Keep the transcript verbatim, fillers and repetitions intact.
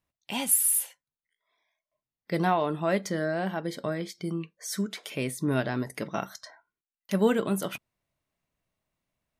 S. Genau, und heute habe ich euch den Suitcase-Mörder mitgebracht. Er wurde uns auch